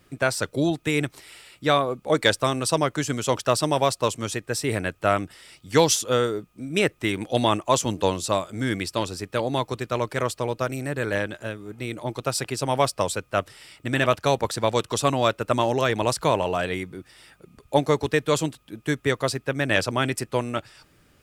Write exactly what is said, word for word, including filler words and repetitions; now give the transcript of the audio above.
tässä kuultiin. Ja oikeastaan sama kysymys, onko tämä sama vastaus myös sitten siihen, että jos ö, miettii oman asuntonsa myymistä, on se sitten oma kotitalo, kerrostalo tai niin edelleen, ö, niin onko tässäkin sama vastaus, että ne menevät kaupaksi, vai voitko sanoa, että tämä on laajemmalla skaalalla, eli onko joku tietty asuntotyyppi, joka sitten menee? Sä mainitsit ton